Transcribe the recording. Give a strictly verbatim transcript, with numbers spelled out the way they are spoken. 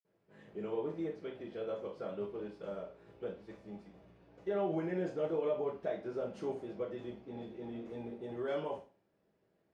You know, what is the expectation from Sando for this uh, twenty sixteen season? You know, winning is not all about titles and trophies, but in the, in the, in the, in the realm of